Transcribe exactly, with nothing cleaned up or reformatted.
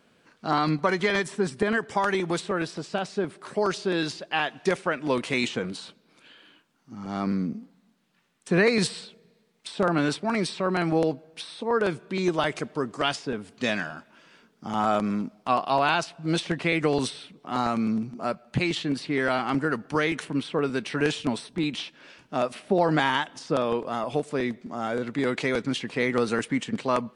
Um, but again, it's this dinner party with sort of successive courses at different locations. Um, today's sermon, this morning's sermon, will sort of be like a progressive dinner. Um, I'll, I'll ask Mister Cagle's um, uh, patience here. I'm going to break from sort of the traditional speech uh, format, so uh, hopefully uh, it'll be okay with Mister Cagle as our speech and club